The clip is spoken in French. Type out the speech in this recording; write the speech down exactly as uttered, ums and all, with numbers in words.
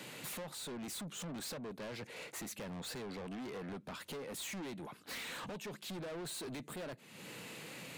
force les soupçons de sabotage. C'est ce qu'a annoncé aujourd'hui le parquet suédois. En Turquie, la hausse des prix à la